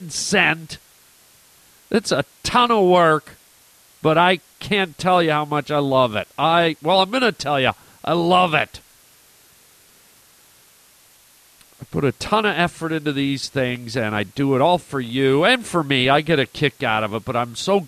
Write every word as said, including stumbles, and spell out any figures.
sent. It's a ton of work, but I can't tell you how much I love it. I Well, I'm going to tell you, I love it. I put a ton of effort into these things, and I do it all for you and for me. I get a kick out of it, but I'm so